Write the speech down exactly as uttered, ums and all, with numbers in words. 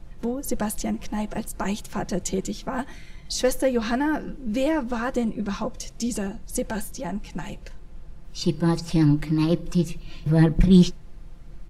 wo Sebastian Kneipp als Beichtvater tätig war. Schwester Johanna, wer war denn überhaupt dieser Sebastian Kneipp? Sebastian Kneipp, das war Priester